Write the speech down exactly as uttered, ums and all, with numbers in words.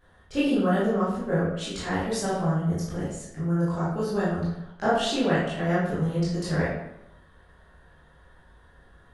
Taking one of them off the rope, she tied herself on in its place, and when the clock was wound, up she went triumphantly into the turret.